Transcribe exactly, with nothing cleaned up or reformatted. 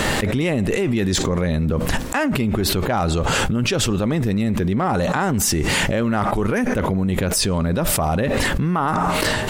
cliente e via discorrendo. Anche in questo caso non c'è assolutamente niente di male, anzi è una corretta comunicazione da fare, ma